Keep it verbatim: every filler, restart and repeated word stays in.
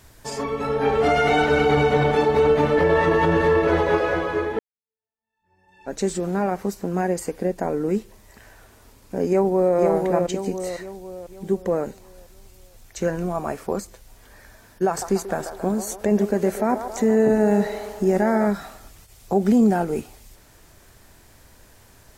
Acest jurnal a fost un mare secret al lui. Eu, eu l-am citit după ce el nu a mai fost. L-a scris pe ascuns, pentru că, de fapt, era oglinda lui.